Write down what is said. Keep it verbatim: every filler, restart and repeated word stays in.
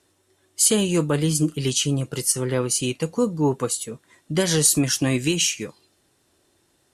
Вся ее болезнь и лечение представлялись ей такой глупостью, даже смешной вещью.